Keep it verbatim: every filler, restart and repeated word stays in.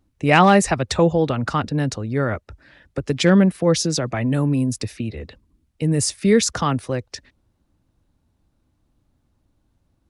The Allies have a toehold on continental Europe, but the German forces are by no means defeated. In this fierce conflict,